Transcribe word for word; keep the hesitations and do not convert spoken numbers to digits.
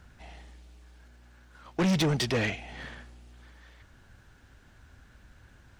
What are you doing today?